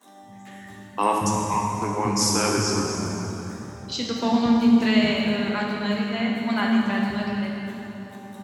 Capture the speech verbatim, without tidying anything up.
After, after one service. Și după unul dintre uh, adunările, una dintre adunările